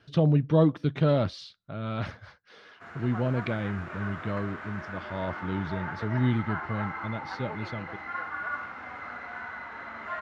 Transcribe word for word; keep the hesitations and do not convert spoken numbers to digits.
Tom, we broke the curse. Uh, we won a game when we go into the half losing. It's a really good point, and that's certainly something